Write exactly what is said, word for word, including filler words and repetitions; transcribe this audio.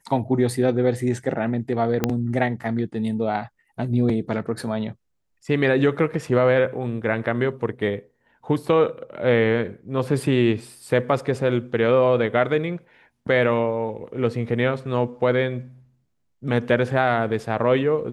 con curiosidad de ver si es que realmente va a haber un gran cambio teniendo a, a Newey para el próximo año. Sí, mira, yo creo que sí va a haber un gran cambio porque justo, eh, no sé si sepas que es el periodo de gardening, pero los ingenieros no pueden meterse a desarrollo